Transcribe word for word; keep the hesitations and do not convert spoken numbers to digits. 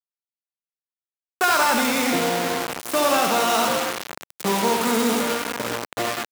さらに空は遠く